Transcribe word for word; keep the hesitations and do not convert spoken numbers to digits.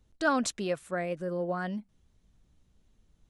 Don't be afraid, little one.